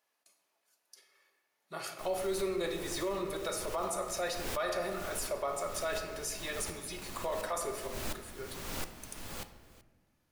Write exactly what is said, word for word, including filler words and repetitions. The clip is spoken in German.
Nach Auflösung der Division wird das Verbandsabzeichen weiterhin als Verbandsabzeichen des Heeresmusikkorps Kassel fortgeführt.